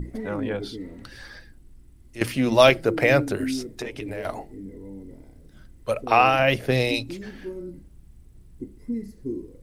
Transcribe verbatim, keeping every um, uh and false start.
Hell yes. If you like the Panthers, take it now. But I think